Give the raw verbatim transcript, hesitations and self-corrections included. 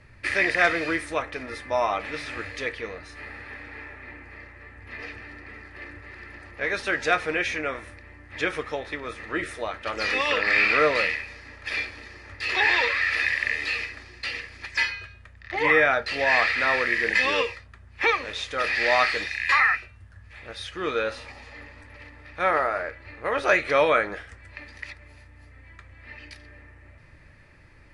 Thing's having reflect in this mod. This is ridiculous. I guess their definition of difficulty was reflect on everything. I mean, really. Yeah, I blocked. Now what are you gonna do? I start blocking. Now, screw this. Alright. Where was I going?